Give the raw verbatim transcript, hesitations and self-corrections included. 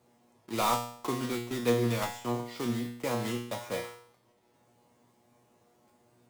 La communauté d'agglomération Chauny-Tergnier-La Fère.